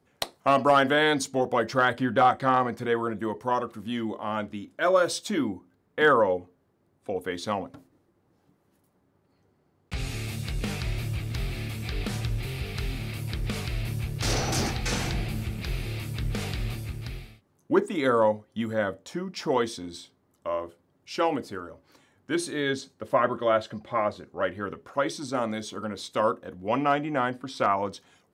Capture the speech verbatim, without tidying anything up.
I'm Brian Van, Sport Bike Track Gear dot com, and today we're going to do a product review on the L S two Aero full face helmet. With the Aero, you have two choices of shell material. This is the fiberglass composite right here. The prices on this are going to start at one ninety-nine for solids,